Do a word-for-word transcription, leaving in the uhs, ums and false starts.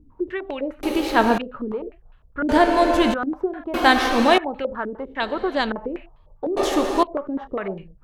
পরিস্থিতি স্বাভাবিক হলে প্রধানমন্ত্রী জনসনকে তার সময় মতো ভারতে স্বাগত জানাতে উৎসুক প্রকাশ করেন।